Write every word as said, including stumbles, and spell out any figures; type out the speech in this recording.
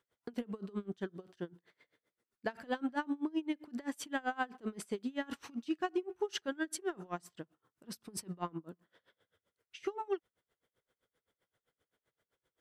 întrebă domnul cel bătrân. Dacă l-am dat mâine cu deasila la altă meserie, ar fugi ca din pușcă înălțimea voastră, răspunse Bumble. Și omul